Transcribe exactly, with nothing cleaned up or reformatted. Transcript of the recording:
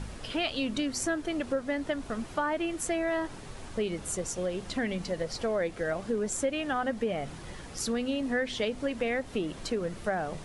Can't you do something to prevent them from fighting, Sarah? Pleaded Cicely, turning to the Story Girl, who was sitting on a bin, swinging her shapely bare feet to and fro.